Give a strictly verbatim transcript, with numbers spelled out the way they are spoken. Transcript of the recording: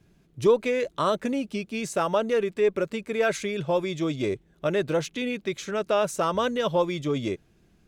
જો કે, આંખની કીકી સામાન્ય રીતે પ્રતિક્રિયાશીલ હોવી જોઈએ અને દૃષ્ટિની તીક્ષ્ણતા સામાન્ય હોવી જોઈએ.